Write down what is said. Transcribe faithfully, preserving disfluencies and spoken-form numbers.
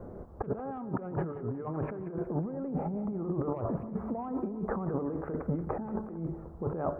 Today I'm going to review, I'm going to show you this really handy little device. If you fly any kind of electric, you can't be without